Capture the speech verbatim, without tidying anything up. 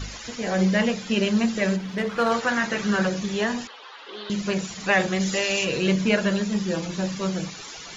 Sí, ahorita le quieren meter de todo con la tecnología y pues realmente le pierden el sentido a muchas cosas.